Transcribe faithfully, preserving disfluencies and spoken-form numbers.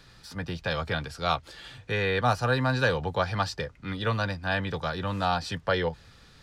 進めていきたいわけなんですが、えー、まあサラリーマン時代を僕は経まして、うん、いろんなね悩みとかいろんな失敗を